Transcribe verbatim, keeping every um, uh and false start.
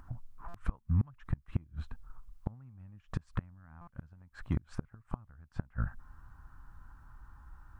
felt much confused, only managed to stammer out as an excuse that her father had sent her.